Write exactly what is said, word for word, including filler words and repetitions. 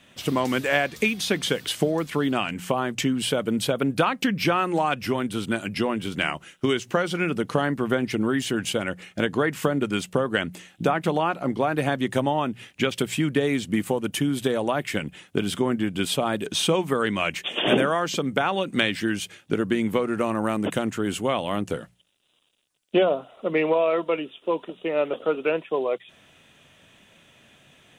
Just a moment at eight six six, four three nine, five two seven seven. Doctor John Lott joins us now, joins us now, who is president of the Crime Prevention Research Center and a great friend of this program. Doctor Lott, I'm glad to have you come on just a few days before the Tuesday election that is going to decide so very much. And there are some ballot measures that are being voted on around the country as well, aren't there? Yeah. I mean, while everybody's focusing on the presidential election,